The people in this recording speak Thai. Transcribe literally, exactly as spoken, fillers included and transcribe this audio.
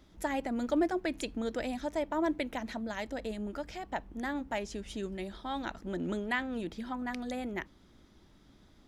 ใจแต่มึงก็ไม่ต้องไปจิกมือตัวเองเข้าใจป่ะมันเป็นการทำร้ายตัวเองมึงก็แค่แบบนั่งไปชิวๆในห้องอ่ะเหมือนมึงนั่งอยู่ที่ห้องนั่งเล่นน่ะ